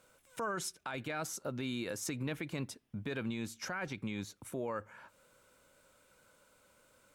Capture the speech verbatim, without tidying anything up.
First, I guess the significant bit of news, tragic news for